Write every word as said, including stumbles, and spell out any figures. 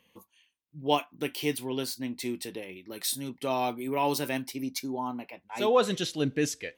what the kids were listening to today. Like Snoop Dogg, you would always have M T V two on like at night. So it wasn't just Limp Bizkit.